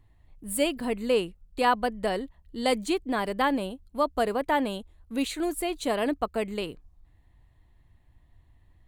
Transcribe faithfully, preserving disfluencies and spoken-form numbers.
जे घडले त्याबद्दल लज्जित नारदाने व पर्वताने विष्णूचे चरण पकडले.